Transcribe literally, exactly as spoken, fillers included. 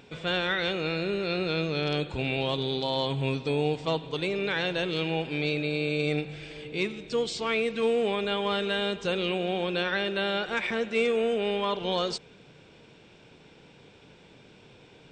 عنكم والله ذو فضل على المؤمنين إذ تصعدون ولا تلوون على أحد والرسول